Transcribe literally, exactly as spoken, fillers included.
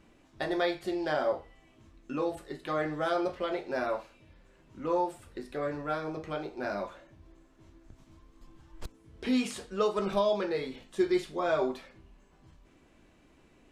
Animating now. Love is going round the planet now. Love is going round the planet now. Peace, love and harmony to this world.